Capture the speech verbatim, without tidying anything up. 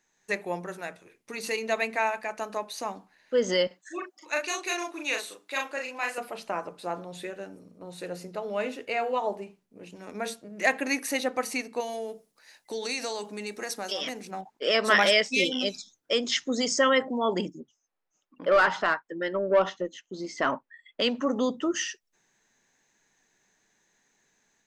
fazer compras, não é? Por por isso ainda bem que há que há tanta opção. Pois é. Porque aquele que eu não conheço, que é um bocadinho mais afastado, apesar de não ser, não ser assim tão longe, é o Aldi. Mas, não- mas acredito que seja parecido com, o- com o Lidl ou com o Mini Preço, mais ou menos, não? É, São uma, mais é assim, em, pequenos. dis- em disposição é como ao Lidl. Lá Ok. está, também não gosto da disposição. Em produtos,